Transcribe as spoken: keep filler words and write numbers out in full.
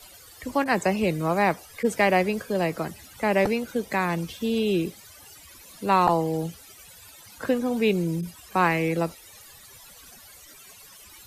ทุกคนอาจจะเห็นว่าแบบคือ skydiving คืออะไรก่อน skydiving คือการที่เราขึ้นเครื่องบินไปแล้ว